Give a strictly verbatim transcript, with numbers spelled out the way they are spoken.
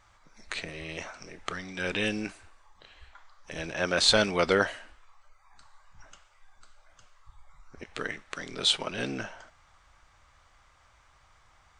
Okay, let me bring that in. And M S N weather. Let me bring, bring this one in.